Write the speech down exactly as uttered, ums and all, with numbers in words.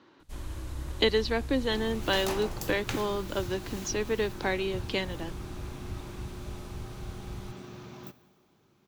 It is represented by Luc Berthold of the Conservative Party of Canada.